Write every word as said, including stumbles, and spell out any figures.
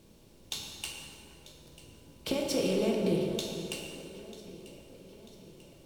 kecce e leɗɗe.